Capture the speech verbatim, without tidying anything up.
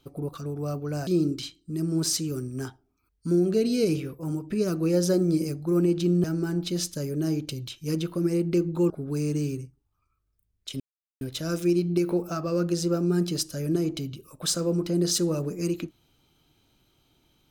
ku lukalu lwa Bulaindi ne mu nsi yonna. Mu ngeri eyo omupiira gwe yazannye eggulo ne ginna Manchester United yagikomeredde ggoolo ku bwereere. Kino kyaviiriddeko abawagizi ba Manchester United okusaba omutendesi waabwe Eric